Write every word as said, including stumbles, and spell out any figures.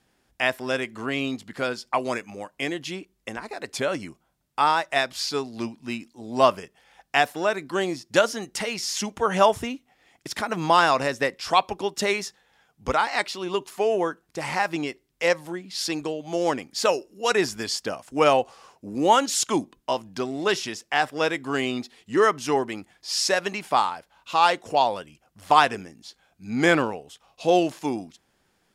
athletic greens because I wanted more energy. And I got to tell you, I absolutely love it. Athletic Greens doesn't taste super healthy. It's kind of mild, has that tropical taste, but I actually look forward to having it every single morning. So what is this stuff? Well, one scoop of delicious Athletic Greens, you're absorbing seventy-five high-quality vitamins, minerals, whole foods,